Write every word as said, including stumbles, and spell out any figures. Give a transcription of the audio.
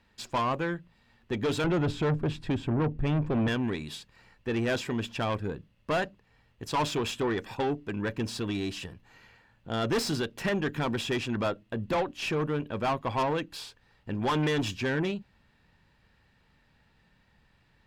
his father, that goes under the surface to some real painful memories that he has from his childhood. But it's also a story of hope and reconciliation. Uh, this is a tender conversation about adult children of alcoholics and one man's journey.